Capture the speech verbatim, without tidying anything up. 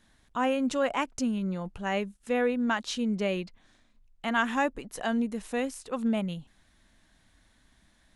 I enjoy acting in your play very much indeed, and I hope it's only the first of many.